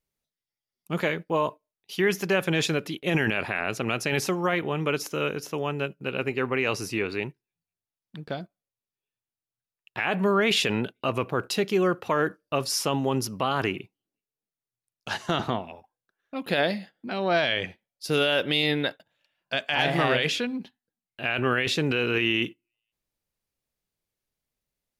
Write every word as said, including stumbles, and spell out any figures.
Okay, well, here's the definition that the internet has. I'm not saying it's the right one, but it's the it's the one that, that I think everybody else is using. Okay. Admiration of a particular part of someone's body. Oh. Okay. No way. So that mean uh, admiration? Admiration to the